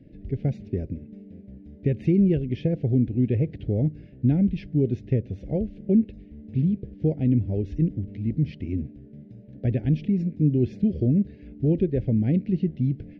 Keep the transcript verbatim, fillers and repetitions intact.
gefasst werden. Der zehnjährige Schäferhund Rüde Hector nahm die Spur des Täters auf und blieb vor einem Haus in Utlieben stehen. Bei der anschließenden Durchsuchung wurde der vermeintliche Dieb